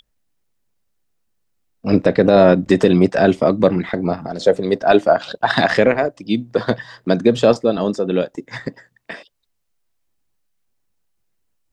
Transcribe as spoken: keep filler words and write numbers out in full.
وانت كده اديت المية ألف أكبر من حجمها. أنا شايف المية ألف آخ- آخرها تجيب ما تجيبش أصلا أونصة دلوقتي.